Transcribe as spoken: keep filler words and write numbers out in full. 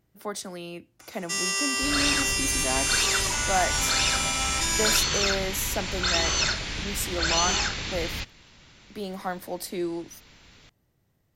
unfortunately kind of weakened the Endangered Species Act, but this is something that we see a lot with being harmful to